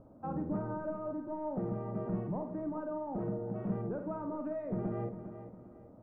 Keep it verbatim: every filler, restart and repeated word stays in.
Alors du poing, alors du pont, montrez-moi donc de quoi manger.